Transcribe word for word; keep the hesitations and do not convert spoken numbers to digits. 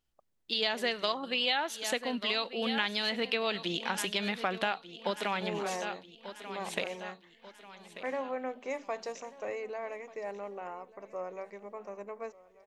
Y hace dos días se cumplió un año desde que volví, así que me falta otro año En más. serio. No, Sí. bueno. Pero bueno, qué fachas hasta ahí. La verdad que estoy dando nada por todo lo que me contaste. No